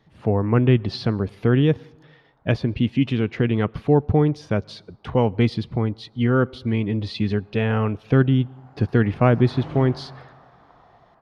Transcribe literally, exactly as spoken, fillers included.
For Monday, December thirtieth, S and P futures are trading up four points. That's twelve basis points. Europe's main indices are down thirty to thirty-five basis points.